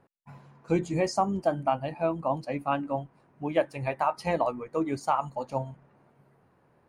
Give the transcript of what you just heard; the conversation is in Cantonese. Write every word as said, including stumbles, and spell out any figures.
佢住喺深圳但喺香港仔返工，每日淨係搭車來回都要三個鐘